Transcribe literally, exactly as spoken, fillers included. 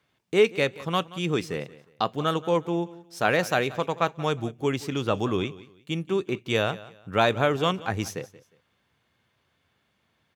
এই কেবখনত কি হৈছে আপোনালোকৰতো চাৰে চাৰিশ টকাত মই বুক কৰিছিলোঁ যাবলৈ কিন্তু এতিয়া ড্ৰাইভাৰজন আহিছে